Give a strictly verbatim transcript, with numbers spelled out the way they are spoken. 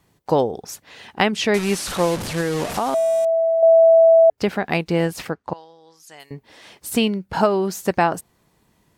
goals. I'm sure you scrolled through all different ideas for goals and seen posts about